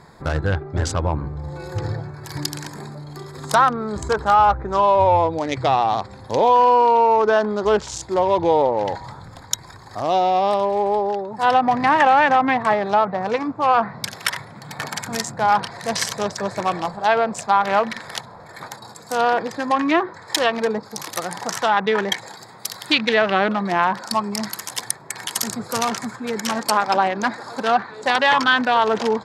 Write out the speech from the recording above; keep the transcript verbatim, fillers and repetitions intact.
来的mesa bom. Samsetak nå, Monica. Å, den rusler og går. Au. Det er mange her i dag. I dag har vi hele avdelingen på. Vi skal røste og stå savanna, for det er jo en svær jobb. Så hvis vi er mange, så gjenger det litt fortere. Og så er det jo litt hyggeligere når vi er mange. Jeg synes det var sånn slid med dette her alene. For da ser de gjerne en dag eller to